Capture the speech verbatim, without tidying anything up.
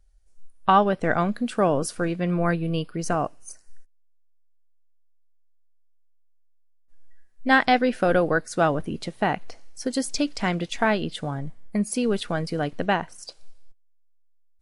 all with their own controls for even more unique results. Not every photo works well with each effect, so just take time to try each one and see which ones you like the best.